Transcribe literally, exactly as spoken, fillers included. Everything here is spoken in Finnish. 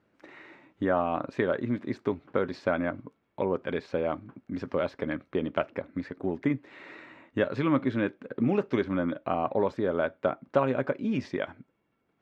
Ja siellä ihmiset istu pöydissään ja oluet edessä ja missä tuo äskeinen pieni pätkä, missä kuultiin. Ja silloin mä kysyin, että mulle tuli sellainen äh, olo siellä, että tää oli aika easyä